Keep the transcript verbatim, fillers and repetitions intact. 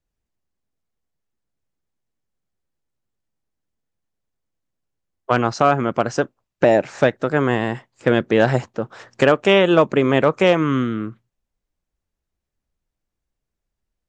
Bueno, sabes, me parece perfecto que me, que me pidas esto. Creo que lo primero que, mm,